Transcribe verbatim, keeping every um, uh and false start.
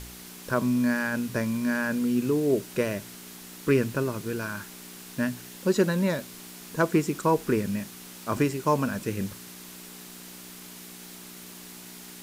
ทำงานแต่งงานมีลูกแก่เปลี่ยนตลอดเวลานะเพราะฉะนั้นเนี่ยถ้าฟิสิกอลเปลี่ยนเนี่ยเอาฟิสิกอลมันอาจจะเห็น